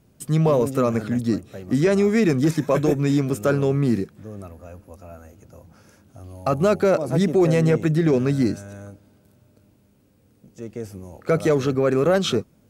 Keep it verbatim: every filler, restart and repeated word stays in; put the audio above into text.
немало странных людей, и я не уверен, есть ли подобные им в остальном мире. Однако в Японии они определенно есть. Как я уже говорил раньше,